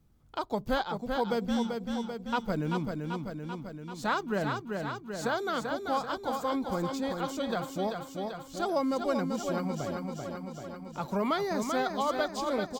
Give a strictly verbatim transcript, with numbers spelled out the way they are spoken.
akɔpɛ akokɔ babi apanenum saa brɛ saa na akokɔ akɔfa mpɔnkye asogyafoɔ sɛ wɔmmɛbɔ n'abusua ho ban akorɔma yɛ sɛ ɔbɛkyerɛ